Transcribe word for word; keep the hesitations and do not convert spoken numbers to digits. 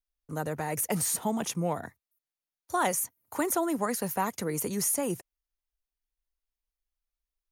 leather bags, and so much more. Plus, Quince only works with factories that use safe